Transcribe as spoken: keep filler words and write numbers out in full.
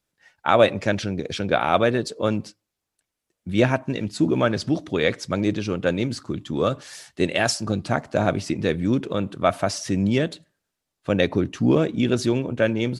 arbeiten kann, schon, schon gearbeitet. Und wir hatten im Zuge meines Buchprojekts Magnetische Unternehmenskultur den ersten Kontakt, da habe ich sie interviewt und war fasziniert von der Kultur ihres jungen Unternehmens